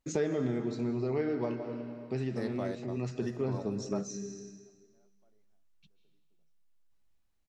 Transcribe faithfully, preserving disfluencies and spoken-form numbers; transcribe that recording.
Está bien, me, me gusta, me gusta el juego. Igual, pues yo también Epa, me hice epa. unas Es películas, como la entonces. primera pareja de películas.